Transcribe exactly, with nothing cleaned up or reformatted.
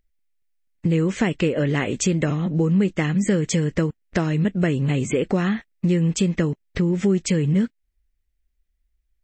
Nếu phải kể ở lại trên đó bốn mươi tám giờ chờ tàu, toi mất bảy ngày dễ quá, nhưng trên tàu, thú vui trời nước.